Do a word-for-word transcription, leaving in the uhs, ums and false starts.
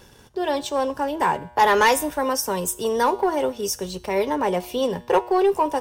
durante o ano calendário. Para mais informações e não correr o risco de cair na malha fina, procure um contador